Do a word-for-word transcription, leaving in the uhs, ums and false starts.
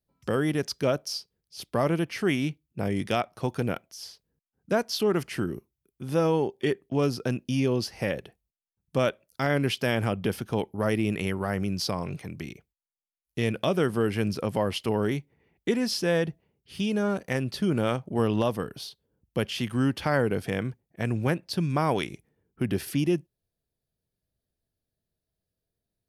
buried its guts, sprouted a tree, now you got coconuts. That's sort of true, though it was an eel's head. But I understand how difficult writing a rhyming song can be. In other versions of our story, it is said Hina and Tuna were lovers, but she grew tired of him and went to Maui, who defeated